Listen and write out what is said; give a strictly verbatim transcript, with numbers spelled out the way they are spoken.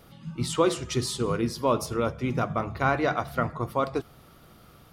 I suoi successori svolsero l'attività bancaria a Francoforte.